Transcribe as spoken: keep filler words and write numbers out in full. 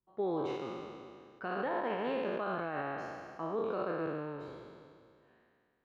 Полочкам. Когда-то ей это понравилось, а вот как обернулось.